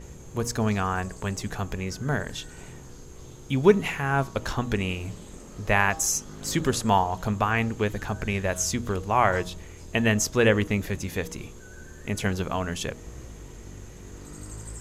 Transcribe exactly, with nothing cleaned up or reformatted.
what's going on when two companies merge. You wouldn't have a company that's super small combined with a company that's super large and then split everything fifty-fifty in terms of ownership.